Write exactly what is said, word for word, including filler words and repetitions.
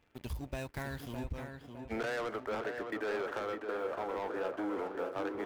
de groep bij elkaar geroepen? Nee, maar dat had ik het idee, dat gaat het uh, anderhalf jaar duren. Dat had ik niet